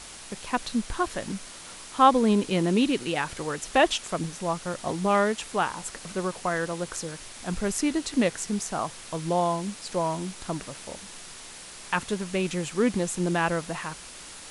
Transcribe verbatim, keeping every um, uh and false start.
But Captain Puffin, hobbling in immediately afterwards, fetched from his locker a large flask of the required elixir, and proceeded to mix himself a long, strong tumblerful. After the Major's rudeness in the matter of the half